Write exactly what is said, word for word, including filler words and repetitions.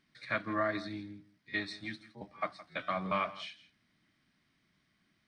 Categorizing is used for parts that are large.